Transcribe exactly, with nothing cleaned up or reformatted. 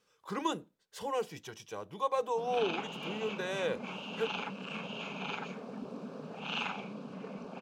그러면 서운할 수 있죠, 진짜. 누가 봐도 우리 집 동료인데